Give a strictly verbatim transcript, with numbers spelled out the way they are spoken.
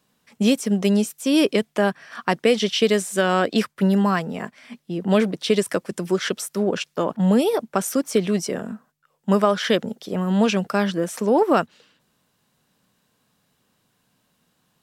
детям донести это, опять же, через их понимание и, может быть, через какое-то волшебство, что мы, по сути, люди, мы волшебники, и мы можем каждое слово